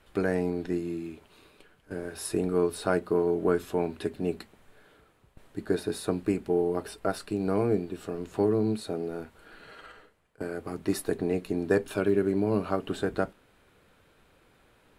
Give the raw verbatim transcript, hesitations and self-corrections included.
playing the uh, single cycle waveform technique, because there's some people asking now in different forums and uh, uh, about this technique in depth a little bit more, how to set up.